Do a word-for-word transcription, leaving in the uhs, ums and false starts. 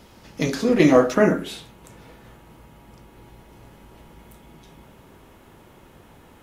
including our printers.